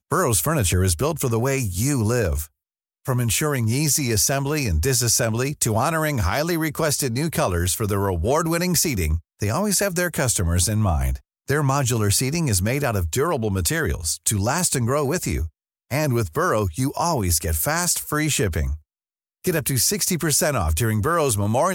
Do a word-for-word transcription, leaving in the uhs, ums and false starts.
Burrow's furniture is built for the way you live. From ensuring easy assembly and disassembly to honoring highly requested new colors for their award-winning seating, they always have their customers in mind. Their modular seating is made out of durable materials to last and grow with you. And with Burrow, you always get fast, free shipping. Get up to sixty percent off during Burrow's Memorial